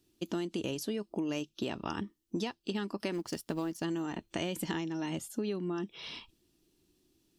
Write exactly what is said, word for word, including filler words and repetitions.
Editointi ei suju kuin leikkiä vaan. Ja ihan kokemuksesta voin sanoa, että ei se aina lähde sujumaan.